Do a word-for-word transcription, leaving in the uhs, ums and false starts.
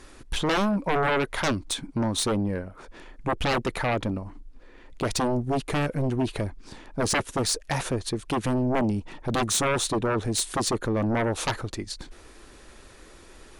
"Plain on your account, Monseigneur," replied the cardinal, getting weaker and weaker, as if this effort of giving money had exhausted all his physical and moral faculties.